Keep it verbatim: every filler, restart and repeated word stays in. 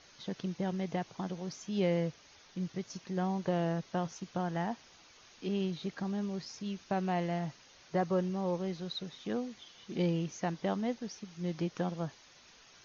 ce qui me permet d'apprendre aussi euh, une petite langue euh, par-ci par-là. Et j'ai quand même aussi pas mal euh, d'abonnements aux réseaux sociaux et ça me permet aussi de me détendre